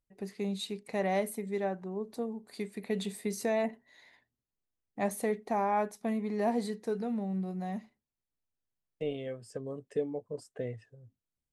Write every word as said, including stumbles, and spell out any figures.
Depois que a gente cresce e vira adulto, o que fica difícil é, é acertar a disponibilidade de todo mundo, né? Sim, é você manter uma consistência.